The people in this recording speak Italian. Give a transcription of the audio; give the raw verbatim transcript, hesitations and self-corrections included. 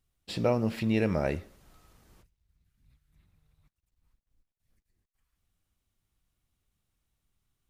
Sembrava non finire mai.